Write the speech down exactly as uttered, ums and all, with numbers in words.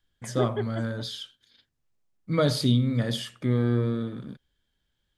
só, mas, mas sim, acho que.